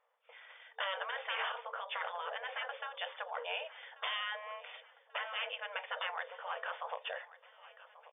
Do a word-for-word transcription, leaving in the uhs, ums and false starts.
And I'm going to say hustle culture a lot in this episode, just to warn you, and I might even mix up my words and call it hustle culture.